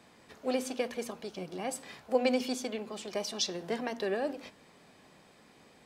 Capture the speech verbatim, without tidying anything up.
ou les cicatrices en pic à glace vont bénéficier d'une consultation chez le dermatologue.